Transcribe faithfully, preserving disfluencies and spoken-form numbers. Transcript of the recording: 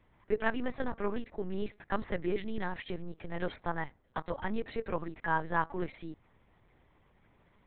Vypravíme se na prohlídku míst, kam se běžný návštěvník nedostane, a to ani při prohlídkách zákulisí.